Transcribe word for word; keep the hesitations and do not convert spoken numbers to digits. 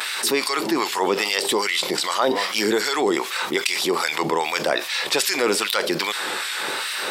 Свої корективи проведення цьогорічних змагань – ігри героїв, в яких Євген виборов медаль. Частина результатів